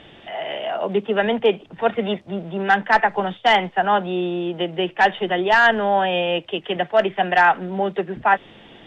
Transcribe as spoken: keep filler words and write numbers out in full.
eh, obiettivamente forse di, di, di mancata conoscenza, no? di, de, del calcio italiano, e che, che da fuori sembra molto più facile